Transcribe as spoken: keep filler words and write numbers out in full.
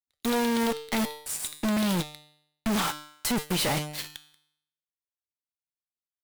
You X me. Too cliche.